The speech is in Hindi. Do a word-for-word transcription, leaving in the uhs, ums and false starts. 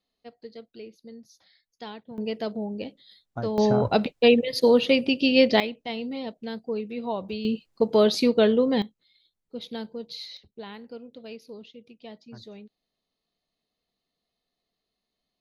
अब तो जब प्लेसमेंट्स स्टार्ट होंगे तब होंगे। तो अच्छा। अभी कहीं मैं सोच रही थी कि ये राइट टाइम है, अपना कोई भी हॉबी को परस्यू कर लूं मैं, कुछ ना कुछ प्लान करूं। तो वही सोच रही थी क्या चीज ज्वाइन।